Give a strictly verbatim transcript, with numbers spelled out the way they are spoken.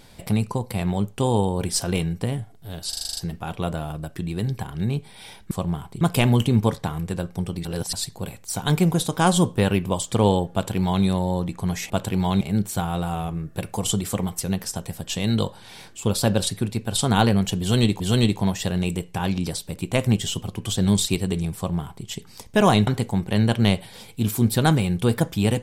tecnico che è molto risalente, eh, se ne parla da, da più di vent'anni, formati, ma che è molto importante dal punto di vista della sicurezza. Anche in questo caso per il vostro patrimonio di conoscenza, patrimonio, la percorso di formazione che state facendo sulla cyber security personale, non c'è bisogno di, bisogno di conoscere nei dettagli gli aspetti tecnici, soprattutto se non siete degli informatici, però è importante comprenderne il funzionamento e capire